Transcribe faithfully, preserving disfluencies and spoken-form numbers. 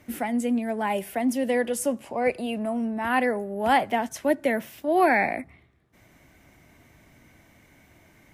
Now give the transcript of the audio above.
friends in your life. Friends are there to support you no matter what. That's what they're for.